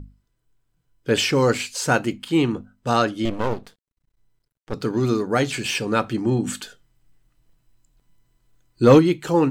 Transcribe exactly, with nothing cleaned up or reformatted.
Beshorsh tzadikim bal yimot, but the root of the righteous shall not be moved. Lo yikon